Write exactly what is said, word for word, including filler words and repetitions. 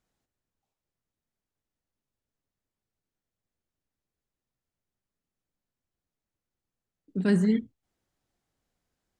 Vas-y.